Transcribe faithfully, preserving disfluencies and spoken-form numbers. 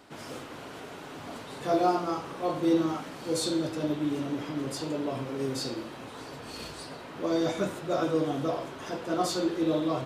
كلام ربنا وسنة نبينا محمد صلى الله عليه وسلم، ويحث بعضنا بعض حتى نصل إلى الله